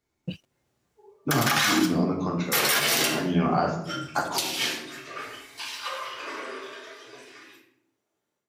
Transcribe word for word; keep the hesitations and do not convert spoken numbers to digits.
No, actually, on the contrary. You know, I, I